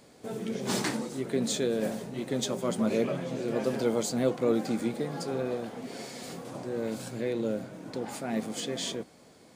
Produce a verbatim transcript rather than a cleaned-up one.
Je kunt ze, je kunt ze alvast maar hebben. Wat dat betreft was het een heel productief weekend. De gehele top vijf of zes